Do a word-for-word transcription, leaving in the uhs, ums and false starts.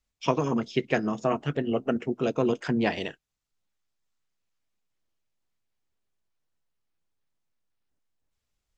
เขาต้องเอามาคิดกันเนาะสำหรับถ้าเป็นรถบรรทุกแล้วก็รถคันใหญ่เนี่ย